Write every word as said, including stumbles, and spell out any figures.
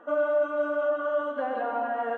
that I